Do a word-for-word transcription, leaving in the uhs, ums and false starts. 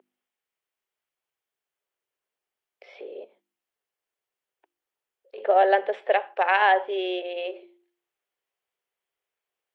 Sì, i collant strappati.